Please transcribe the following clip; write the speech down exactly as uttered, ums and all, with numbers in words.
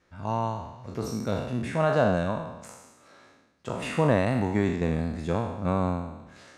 아, 어떻습니까? 좀 피곤하지 않나요? 좀 피곤해, 목요일이 되면. 그죠? 어.